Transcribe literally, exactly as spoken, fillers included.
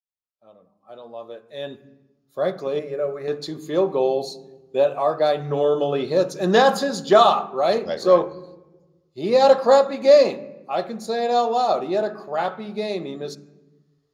I don't know. I don't love it. And frankly, you know, we hit two field goals that our guy normally hits, and that's his job, right? right so right. He had a crappy game. I can say it out loud. He had a crappy game. He missed